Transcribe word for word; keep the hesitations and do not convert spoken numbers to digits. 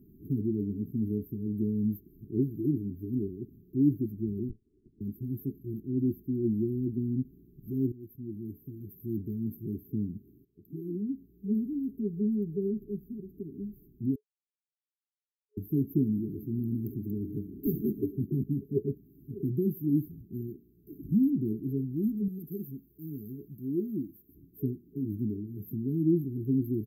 maybe like conventional games, or games in general, games of growth, fantastic and older school year game, very listeners are faster dance we're seeing. Really? Maybe like the video games or something. Yeah. Stay tuned, yes, and then this is very good. Eventually, uh, Humber is a rehabilitation and brewery. So, you know, some ladies, and things that